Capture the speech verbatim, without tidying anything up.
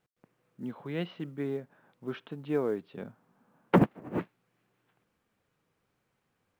Нихуя себе, вы что делаете?